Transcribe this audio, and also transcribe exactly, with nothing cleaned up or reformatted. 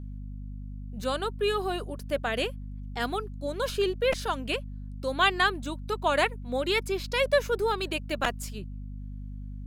জনপ্রিয় হয়ে উঠতে পারে এমন কোনও শিল্পীর সঙ্গে তোমার নাম যুক্ত করার মরিয়া চেষ্টাই তো শুধু আমি দেখতে পাচ্ছি।